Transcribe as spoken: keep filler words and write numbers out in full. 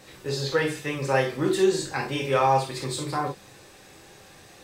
This is great for things like routers and D V Rs, which can sometimes